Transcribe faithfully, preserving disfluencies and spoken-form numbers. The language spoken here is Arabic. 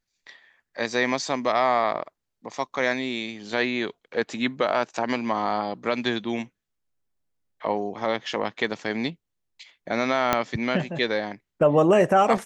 آه، زي مثلا بقى بفكر يعني زي تجيب بقى تتعامل مع براند هدوم او حاجة شبه كده، فاهمني؟ يعني انا في دماغي كده يعني. طب والله تعرف،